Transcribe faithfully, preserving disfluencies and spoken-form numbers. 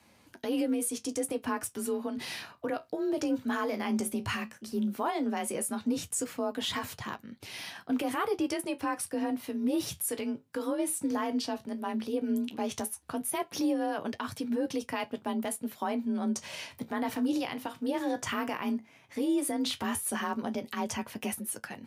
regelmäßig die Disney-Parks besuchen oder unbedingt mal in einen Disney-Park gehen wollen, weil sie es noch nicht zuvor geschafft haben. Und gerade die Disney-Parks gehören für mich zu den größten Leidenschaften in meinem Leben, weil ich das Konzept liebe und auch die Möglichkeit, mit meinen besten Freunden und mit meiner Familie einfach mehrere Tage einen riesen Spaß zu haben und den Alltag vergessen zu können.